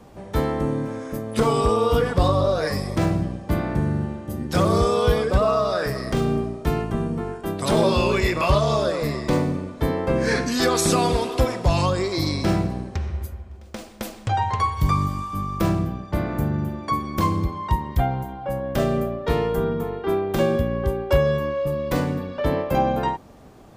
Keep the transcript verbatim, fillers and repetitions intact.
Toy boy, toy boy, toy boy, io sono un toy boy.